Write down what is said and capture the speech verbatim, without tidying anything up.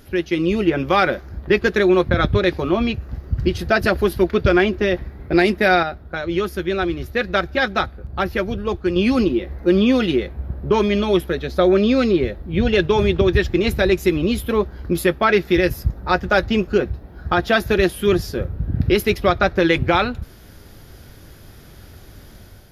paisprezece în iulie, în vară, de către un operator economic. Licitația a fost făcută înainte, înaintea ca eu să vin la minister, dar chiar dacă ar fi avut loc în iunie, în iulie două mii nouăsprezece sau în iunie, iulie două mii douăzeci, când este ales ministru, mi se pare firesc, atâta timp cât această resursă este exploatată legal,